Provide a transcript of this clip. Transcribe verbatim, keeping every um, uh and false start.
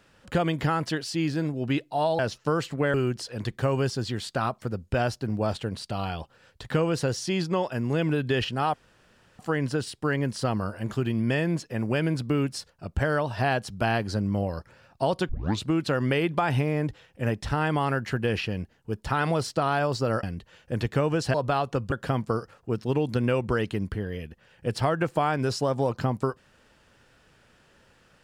Upcoming concert season will be all as first wear boots, and Tecovas is your stop for the best in Western style. Tecovas has seasonal and limited edition offerings this spring and summer, including men's and women's boots, apparel, hats, bags, and more. All Tecovas boots are made by hand in a time-honored tradition with timeless styles that are end. And Tecovas is all about the comfort with little to no break-in period. It's hard to find this level of comfort